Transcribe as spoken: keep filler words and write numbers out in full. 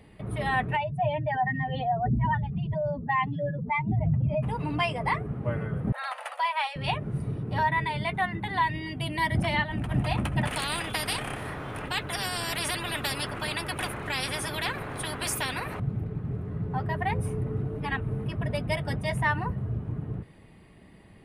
Try చేయండి ఎవరన్నా వచ్చే వాళ్ళైతే. ఇటు బెంగళూరు బెంగళూరు ఇటు ముంబై కదా, ముంబై హైవే. ఎవరైనా వెళ్ళేటోళ్ళు ఉంటే లంచ్ డిన్నర్ చేయాలనుకుంటే ఇక్కడ బాగుంటుంది, బట్ రీజనబుల్ ఉంటుంది. మీకు పోయినాక ఇప్పుడు ప్రైజెస్ కూడా చూపిస్తాను. ఓకే ఫ్రెండ్స్, మనం ఇప్పుడు దగ్గరికి వచ్చేసాము.